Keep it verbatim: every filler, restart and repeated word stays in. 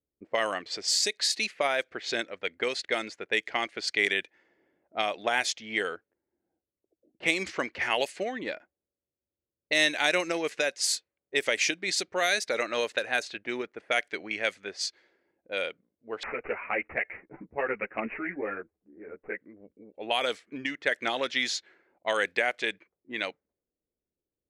firearms. So sixty-five percent of the ghost guns that they confiscated uh, last year came from California. And I don't know if that's, if I should be surprised. I don't know if that has to do with the fact that we have this, uh, we're such a high-tech part of the country where you know, tech, a lot of new technologies are adapted, you know,